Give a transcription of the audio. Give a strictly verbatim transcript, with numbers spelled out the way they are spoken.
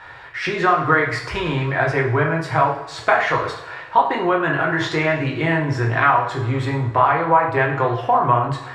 She's on Greg's team as a women's health specialist, helping women understand the ins and outs of using bioidentical hormones